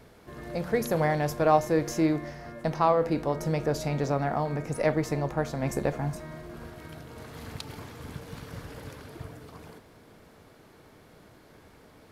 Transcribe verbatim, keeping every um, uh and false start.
Increase awareness, but also to empower people to make those changes on their own, because every single person makes a difference.